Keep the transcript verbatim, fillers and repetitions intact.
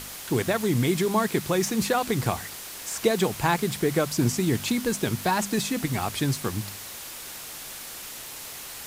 with every major marketplace and shopping cart. Schedule package pickups and see your cheapest and fastest shipping options from